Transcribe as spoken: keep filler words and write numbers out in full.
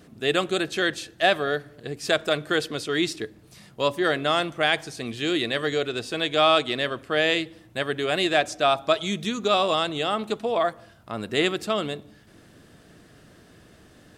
They don't go to church ever except on Christmas or Easter. Well, if you're a non-practicing Jew, you never go to the synagogue, you never pray, never do any of that stuff, but you do go on Yom Kippur, on the Day of Atonement.